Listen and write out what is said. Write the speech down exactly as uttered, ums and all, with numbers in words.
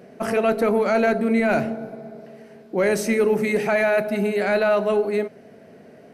آخرته على دنياه ويسير في حياته على ضوء